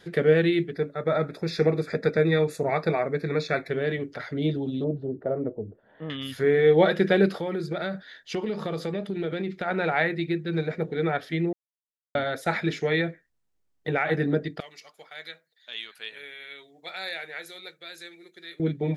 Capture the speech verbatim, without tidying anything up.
الكباري بتبقى بقى بتخش برضه في حتة تانية، وسرعات العربيات اللي ماشية على الكباري والتحميل واللود والكلام ده كله. امم. في وقت تالت خالص بقى شغل الخرسانات والمباني بتاعنا العادي جدا اللي احنا كلنا عارفينه، آه، سهل شوية، العائد المادي بتاعه مش أقوى حاجة. ايوه فاهم. آه، وبقى يعني عايز أقول لك بقى زي ما بيقولوا كده إيه، والبوم